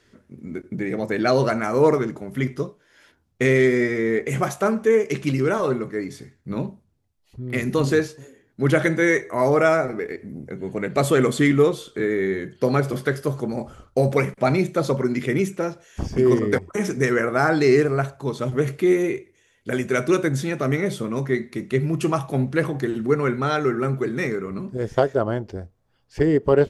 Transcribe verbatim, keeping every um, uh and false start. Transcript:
de- digamos, del lado ganador del conflicto, eh, es bastante equilibrado en lo que dice, ¿no? Ujú. Entonces, mucha gente ahora, eh, con el paso de los siglos, eh, toma estos textos como o por hispanistas o por indigenistas, y cuando te Sí, puedes de verdad leer las cosas, ves que la literatura te enseña también eso, ¿no? Que, que- que es mucho más complejo que el bueno, el malo, el blanco, el negro, ¿no? exactamente. Sí, por eso